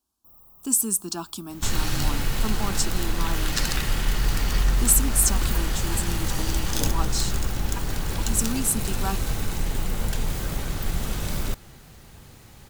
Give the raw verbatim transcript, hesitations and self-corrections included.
This is the documentary on One from R T E in Ireland. This week's documentary is made by Nathan Walsh. It was recently graduated.